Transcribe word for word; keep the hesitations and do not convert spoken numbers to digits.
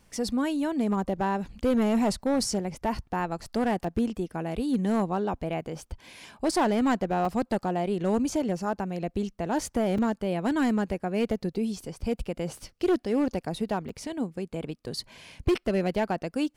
kaheksas mai on emadepäev. Teeme üheskoos selleks tähtpäevaks toreda pildigalerii Nõo valla peredest. Osale emadepäeva fotogalerii loomisel ja saada meile pilte laste, emade ja vanaemadega veedetud ühistest hetkedest. Kirjuta juurde ka südamlik sõnum või tervitus. Pilte võivad jagada kõik,